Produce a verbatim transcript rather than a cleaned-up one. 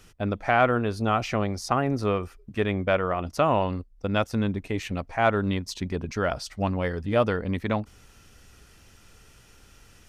and the pattern is not showing signs of getting better on its own, then that's an indication a pattern needs to get addressed one way or the other. And if you don't